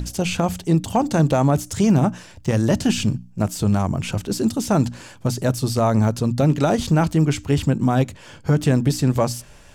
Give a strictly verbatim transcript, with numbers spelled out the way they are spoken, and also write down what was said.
Meisterschaft in Trondheim damals Trainer der lettischen Nationalmannschaft. Ist interessant, was er zu sagen hatte. Und dann gleich nach dem Gespräch mit Mike hört ihr ein bisschen was